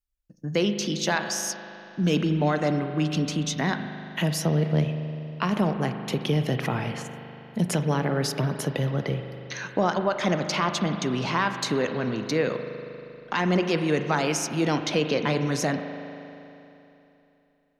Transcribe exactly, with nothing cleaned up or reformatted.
They teach us maybe more than we can teach them. Absolutely. I don't like to give advice. It's a lot of responsibility. Well, what kind of attachment do we have to it when we do? I'm going to give you advice. You don't take it. I resent